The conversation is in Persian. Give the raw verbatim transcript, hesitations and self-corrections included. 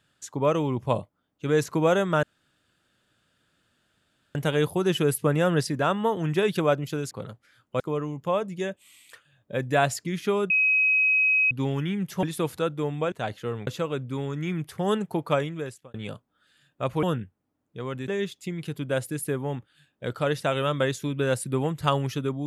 اسکوبار اروپا که به اسکوبار من... منطقه خودش و اسپانیا هم رسید، اما اونجایی که باید میشد اسکنم اسکوبار اروپا دیگه دستگیر شد. دو نیم تن پلیس افتاد دنبال تکرار میگه قاچاق دو نیم تن کوکائین به اسپانیا و پلیس یه بار دیگه تیمی که تو دسته سوم کارش تقریبا برای صعود به دسته دوم تموم شده بود